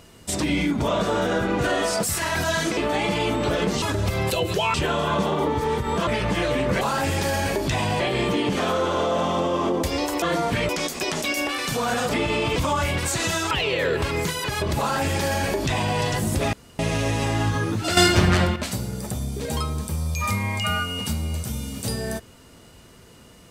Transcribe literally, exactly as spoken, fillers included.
The Wyatt Show. Wyatt Radio. one oh three point two. Fired. Wyatt F M.